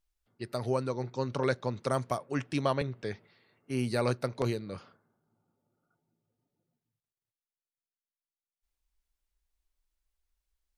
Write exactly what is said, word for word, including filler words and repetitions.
y están jugando con controles con trampa últimamente y ya los están cogiendo.